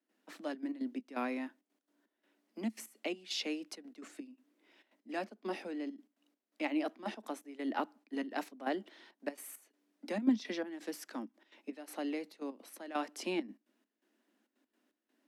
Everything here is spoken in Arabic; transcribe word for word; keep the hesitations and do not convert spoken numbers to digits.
أفضل من البداية. نفس أي شيء تبدو فيه، لا تطمحوا لل يعني اطمحوا قصدي للأ... للأفضل، بس دائما شجعوا نفسكم. إذا صليتوا صلاتين